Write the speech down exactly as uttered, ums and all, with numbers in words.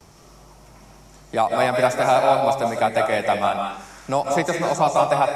Ja meidän pitäisi tehdä ohjelmasta, mikä tekee tämän. No, sitten jos me osataan tehdä